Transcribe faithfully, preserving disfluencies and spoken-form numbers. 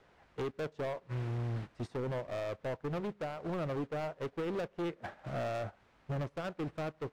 e perciò mh, ci sono uh, poche novità. Una novità è quella che uh, nonostante il fatto